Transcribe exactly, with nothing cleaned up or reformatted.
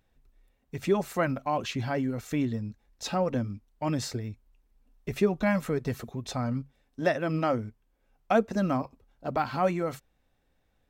If your friend asks you how you are feeling, tell them honestly. If you're going through a difficult time, let them know. Open up about how you are